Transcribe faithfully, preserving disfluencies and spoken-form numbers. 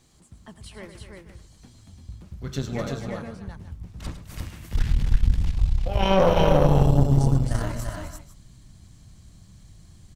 Of truth. Which is what? Which is what? Oh, nice.